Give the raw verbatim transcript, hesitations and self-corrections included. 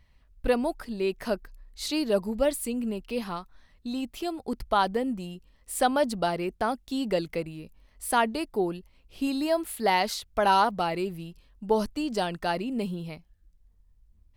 ਪ੍ਰਮੁੱਖ ਲੇਖਕ ਸ਼੍ਰੀ ਰਘੁਬਰ ਸਿੰਘ ਨੇ ਕਿਹਾ, ਲੀਥੀਅਮ ਉਤਪਾਦਨ ਦੀ ਸਮਝ ਬਾਰੇ ਤਾਂ ਕੀ ਗੱਲ ਕਰੀਏ, ਸਾਡੇ ਕੋਲ ਹੀਲੀਅਮ ਫਲੈਸ਼ ਪੜਾਅ ਬਾਰੇ ਵੀ ਬਹੁਤੀ ਜਾਣਕਾਰੀ ਨਹੀਂ ਹੈ।